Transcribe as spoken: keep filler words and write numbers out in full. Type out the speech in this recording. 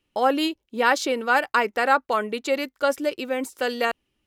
ऑली ह्या शेनवार आयतारा पाँडीचेरींत कसले इवँट्स चल्ल्यात?